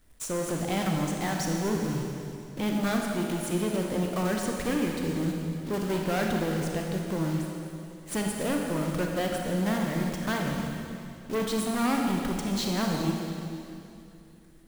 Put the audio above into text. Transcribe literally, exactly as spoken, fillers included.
Souls of animals, absolutely. It must be conceded that they are superior to them with regard to their respective forms, since their form perfects their matter entirely, which is not in potentiality,